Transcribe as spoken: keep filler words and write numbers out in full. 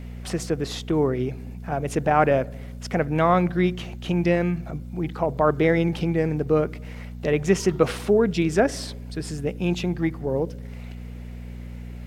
of the story. Um, it's about a it's kind of non-Greek kingdom, we'd call barbarian kingdom in the book, that existed before Jesus. So this is the ancient Greek world.